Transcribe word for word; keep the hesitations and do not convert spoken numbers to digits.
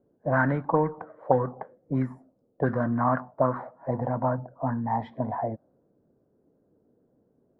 Ranikot Fort is to the north of Hyderabad on National Highway.